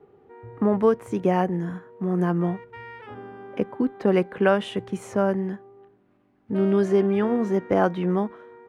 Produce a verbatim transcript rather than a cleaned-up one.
Mon beau tzigane, mon amant, écoute les cloches qui sonnent. Nous nous aimions éperdument